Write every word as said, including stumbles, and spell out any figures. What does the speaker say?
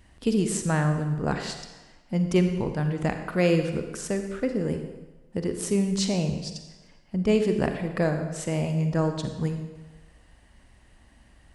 Kitty smiled and blushed, and dimpled under that grave look so prettily that it soon changed, and David let her go, saying indulgently,